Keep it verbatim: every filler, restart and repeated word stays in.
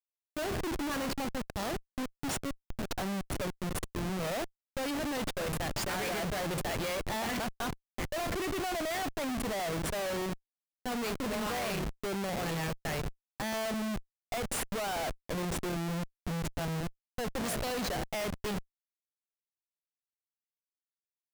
Welcome to management of health. I'm taking this in here. Well, you have no choice actually. I agree with that, yeah. Uh, well, I could have been on an airplane today, so tell me why you're not on an airplane. Um, Ed's work is in, in some, so for disclosure, Ed is